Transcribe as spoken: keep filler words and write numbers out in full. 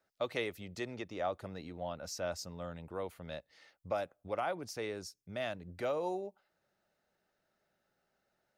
okay, if you didn't get the outcome that you want, assess and learn and grow from it. But what I would say is, man, go